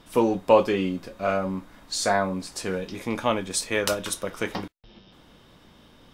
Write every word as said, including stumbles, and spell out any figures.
full-bodied um, sound to it. You can kind of just hear that just by clicking.